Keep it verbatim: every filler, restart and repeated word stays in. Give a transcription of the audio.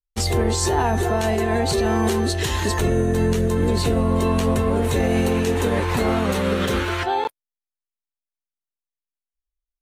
For sapphire stones, cause blue's your favorite color.